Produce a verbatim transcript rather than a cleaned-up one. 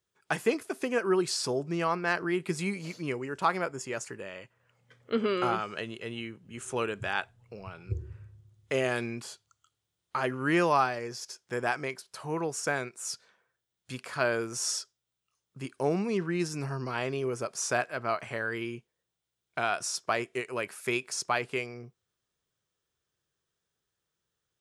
I think the thing that really sold me on that read, because you, you you know we were talking about this yesterday, mm-hmm. um, and and you you floated that one, and I realized that that makes total sense because the only reason Hermione was upset about Harry, uh, spike like fake spiking